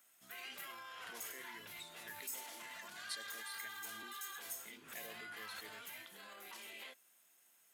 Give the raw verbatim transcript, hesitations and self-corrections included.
Prokaryotes, ultimately found suckers can be used in aerobic respiration.